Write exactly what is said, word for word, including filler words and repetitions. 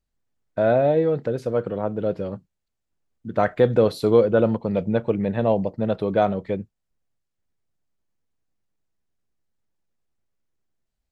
ايوه انت لسه فاكره لحد دلوقتي اهو. بتاع الكبده والسجق ده لما كنا بناكل من هنا وبطننا توجعنا وكده.